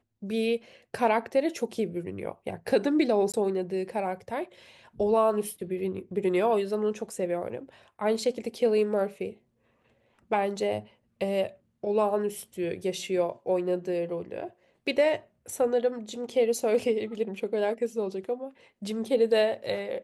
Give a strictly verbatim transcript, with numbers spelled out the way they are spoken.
bir karaktere çok iyi bürünüyor. Yani kadın bile olsa oynadığı karakter olağanüstü bürün- bürünüyor. O yüzden onu çok seviyorum. Aynı şekilde Cillian Murphy bence e, olağanüstü yaşıyor oynadığı rolü. Bir de sanırım Jim Carrey söyleyebilirim. Çok alakasız olacak ama Jim Carrey de e,